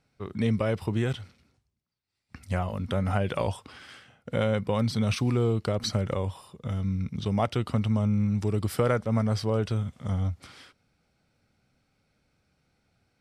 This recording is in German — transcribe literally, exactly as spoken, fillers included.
nebenbei probiert. Ja, und dann halt auch äh, bei uns in der Schule gab es halt auch ähm, so Mathe, konnte man, wurde gefördert, wenn man das wollte. Äh,